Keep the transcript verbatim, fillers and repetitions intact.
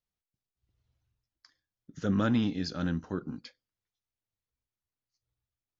The money is unimportant.